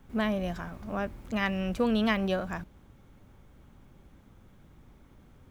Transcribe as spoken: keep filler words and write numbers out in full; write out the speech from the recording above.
ไม่เลยค่ะ เพราะว่างานช่วงนี้งานเยอะค่ะ